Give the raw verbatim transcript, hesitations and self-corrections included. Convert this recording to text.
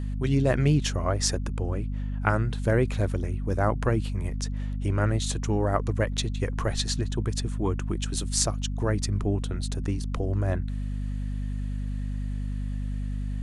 "Will you let me try?" said the boy, and, very cleverly, without breaking it, he managed to draw out the wretched yet precious little bit of wood which was of such great importance to these poor men.